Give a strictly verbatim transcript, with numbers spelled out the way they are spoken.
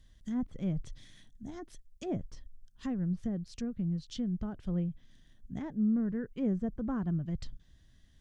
"That's it. That's it," Hiram said, stroking his chin thoughtfully. "That murder is at the bottom of it."